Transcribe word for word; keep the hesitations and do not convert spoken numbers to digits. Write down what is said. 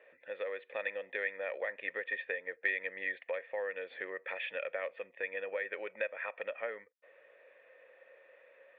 as I was planning on doing that wanky British thing of being amused by foreigners who were passionate about something in a way that would never happen at home.